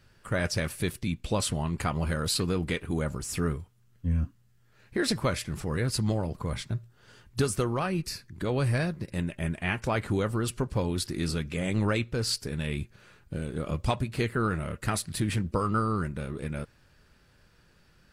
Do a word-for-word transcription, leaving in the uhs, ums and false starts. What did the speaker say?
Democrats have fifty plus one, Kamala Harris, so they'll get whoever through. Yeah. Here's a question for you. It's a moral question. Does the right go ahead and, and act like whoever is proposed is a gang rapist and a uh, a puppy kicker and a Constitution burner and a, and a